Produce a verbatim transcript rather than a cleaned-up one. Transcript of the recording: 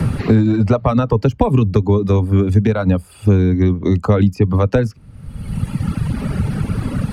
Dla pana to też powrót do, do wybierania w Koalicji Obywatelskiej.